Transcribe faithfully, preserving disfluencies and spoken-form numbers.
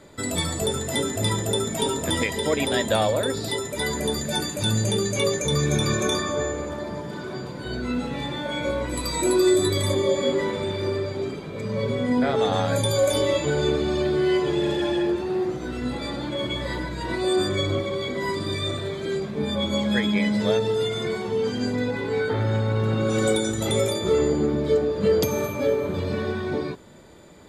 I paid forty-nine dollars. Come on. Three games left.